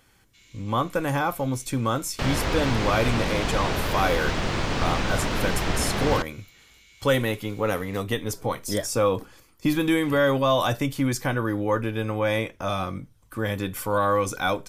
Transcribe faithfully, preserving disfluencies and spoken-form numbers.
month and a half, almost two months, he's been lighting the A H L on fire um, as a defenseman, scoring, playmaking, whatever, you know, getting his points. Yeah. So he's been doing very well. I think he was kind of rewarded in a way. Um, granted, Ferraro's out,